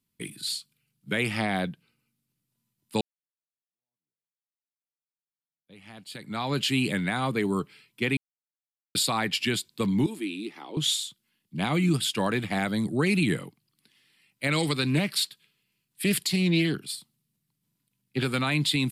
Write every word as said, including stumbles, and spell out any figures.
They had the they had technology, and now they were getting, besides just the movie house, now you started having radio. And over the next fifteen years, into the nineteen